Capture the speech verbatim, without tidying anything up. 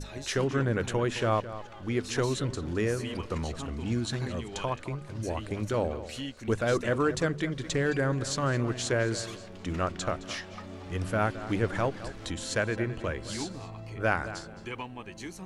Children in a toy shop, we have chosen to live with the most amusing of talking and walking dolls, without ever attempting to tear down the sign which says, "Do not touch." In fact, we have helped to set it in place. That